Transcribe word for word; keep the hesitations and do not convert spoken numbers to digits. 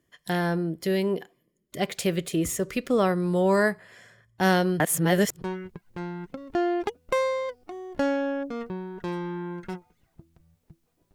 um, doing activities. So people are more um,